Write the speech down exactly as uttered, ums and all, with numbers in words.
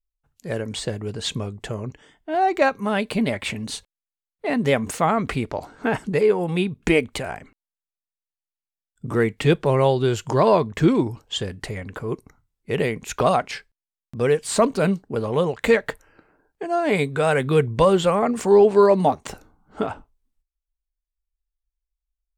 Adams said with a smug tone. "I got my connections. And them farm people, they owe me big time." "Great tip on all this grog, too," said Tancoat. "It ain't Scotch, but it's something with a little kick, and I ain't got a good buzz on for over a month. Huh."